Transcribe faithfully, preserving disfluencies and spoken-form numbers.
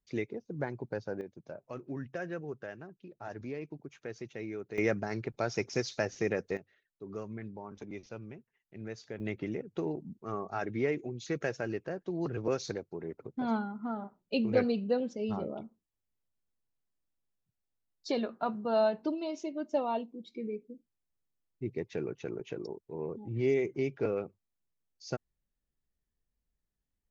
लेके फिर बैंक को पैसा दे देता है। और उल्टा जब होता है ना कि आरबीआई को कुछ पैसे चाहिए होते हैं या बैंक के पास एक्सेस पैसे रहते हैं तो गवर्नमेंट बॉन्ड्स और ये सब में इन्वेस्ट करने के लिए, तो आरबीआई उनसे पैसा लेता है, तो वो रिवर्स रेपो रेट होता है। हाँ हाँ, तो एकदम रेप एकदम सही हाँ तो जवाब। चलो अब अ, तुम मेरे से कुछ सवाल पूछ के देखो। ठीक है, चलो चलो चलो। तो हाँ। ये एक